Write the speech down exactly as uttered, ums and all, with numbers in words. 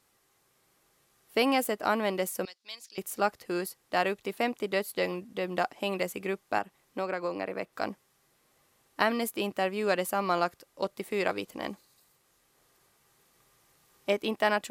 Fängelset användes som ett mänskligt slakthus där upp till femtio dödsdömda hängdes i grupper några gånger i veckan. Amnesty intervjuade sammanlagt åttiofyra vittnen. Ett internationellt